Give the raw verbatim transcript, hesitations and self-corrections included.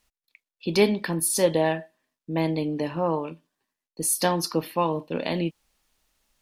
He didn't consider mending the hole. The stones could fall through any